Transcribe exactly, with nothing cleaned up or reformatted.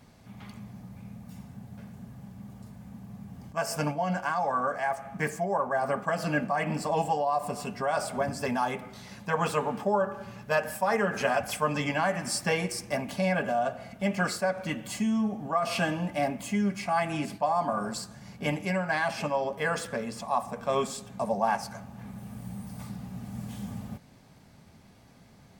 Less than one hour after, before, rather, President Biden's Oval Office address Wednesday night, there was a report that fighter jets from the United States and Canada intercepted two Russian and two Chinese bombers in international airspace off the coast of Alaska.